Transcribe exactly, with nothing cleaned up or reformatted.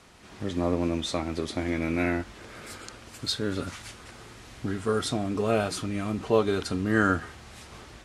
There's another one of them signs that was hanging in there. This here's a reverse on glass. When you unplug it, it's a mirror.